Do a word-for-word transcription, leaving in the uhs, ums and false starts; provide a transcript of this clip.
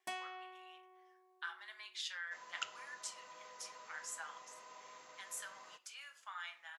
support we need. I'm going to make sure that we're tuned into ourselves. And so when we do find that